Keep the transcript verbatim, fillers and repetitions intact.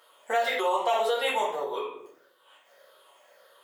ৰাতি দহটা বজাতেই বন্ধ হ'ল।